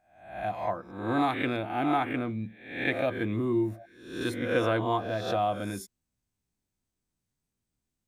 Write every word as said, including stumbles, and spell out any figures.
art. We're not gonna, I'm not gonna pick up and move just because I want that job and it's